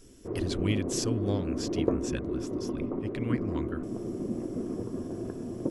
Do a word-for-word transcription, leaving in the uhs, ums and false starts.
It has waited so long, Stephen said listlessly. It can wait longer.